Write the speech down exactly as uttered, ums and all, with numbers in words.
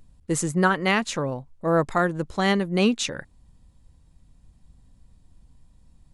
This is not natural or a part of the plan of nature.